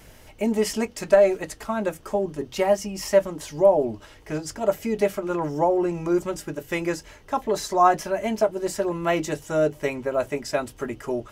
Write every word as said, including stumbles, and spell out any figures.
In this lick today, it's kind of called the Jazzy Sevenths Roll, because it's got a few different little rolling movements with the fingers, a couple of slides, and it ends up with this little major third thing that I think sounds pretty cool.